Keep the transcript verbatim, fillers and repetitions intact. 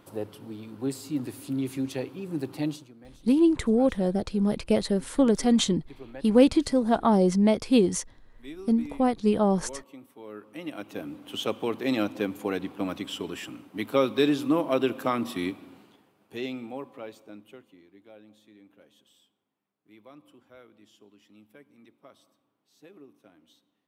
that we will see in the near future, even the tension you mentioned. Leaning toward her that he might get her full attention, he waited till her eyes met his, then quietly asked, working for any attempt, to support any attempt for a diplomatic solution, because there is no other country paying more price than Turkey regarding Syrian crisis. We want to have this solution. In fact, in the past, several times,